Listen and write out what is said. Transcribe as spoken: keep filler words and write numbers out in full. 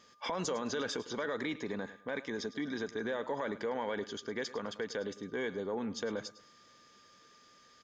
Hanso on selles suhtes väga kriitiline, märkides, et üldiselt ei tea kohalike omavalitsuste keskkonnaspetsialistid ööd ega und sellest.